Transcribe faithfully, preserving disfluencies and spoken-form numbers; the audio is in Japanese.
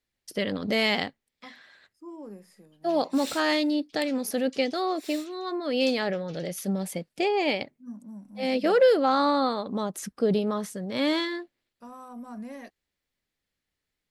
してるので、あ、そうですよね。そう、もう買いに行ったりもするけど、基本はもう家にあるもので済ませて、うんうんうんで、うん。夜は、まあ作りますね。ああ、まあね。